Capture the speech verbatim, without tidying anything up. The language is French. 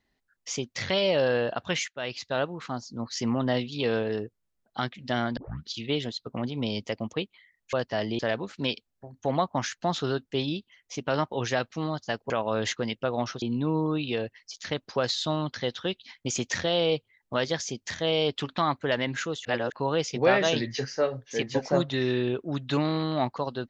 C'est très. Euh, Après, je suis pas expert à la bouffe, hein, donc c'est mon avis euh, incu- d'un d'un cultivé, je ne sais pas comment on dit, mais t'as compris. Tu vois, t'as les à la bouffe, mais pour, pour moi, quand je pense aux autres pays, c'est par exemple au Japon, t'as quoi? Genre, euh, je connais pas grand-chose. Les nouilles, euh, c'est très poisson, très truc, mais c'est très, on va dire, c'est très tout le temps un peu la même chose. Tu vois, la Corée, c'est Ouais, pareil. j'allais dire ça, j'allais C'est dire beaucoup ça. de udon, encore de